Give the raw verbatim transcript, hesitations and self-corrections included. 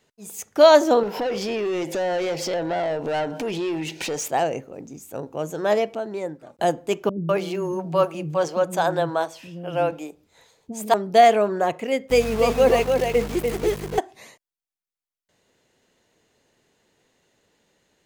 I z kozą chodziły, to jeszcze mało byłam. Później już przestały chodzić z tą kozą, ale pamiętam. A tylko chodził ubogi, pozłocane ma rogi. Z tam derą nakryte i w ogóle